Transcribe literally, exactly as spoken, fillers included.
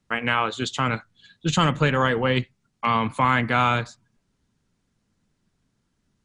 right now is just trying to just trying to play the right way, um, find guys.